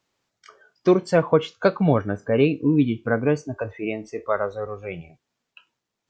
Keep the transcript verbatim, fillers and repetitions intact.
Турция хочет как можно скорей увидеть прогресс на Конференции по разоружению.